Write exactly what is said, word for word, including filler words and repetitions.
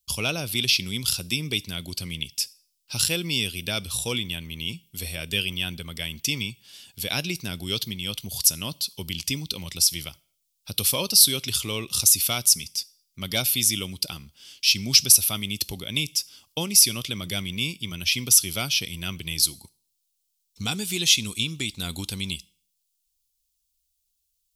יכולה להביא לשינויים חדים בהתנהגות המינית. החל מירידה בכל עניין מיני והיעדר עניין במגע אינטימי, ועד להתנהגויות מיניות מוחצנות או בלתי מותאמות לסביבה. התופעות עשויות לכלול חשיפה עצמית, מגע פיזי לא מותאם, שימוש בשפה מינית פוגענית, או ניסיונות למגע מיני עם אנשים בסביבה שאינם בני זוג. מה מביא לשינויים בהתנהגות המינית?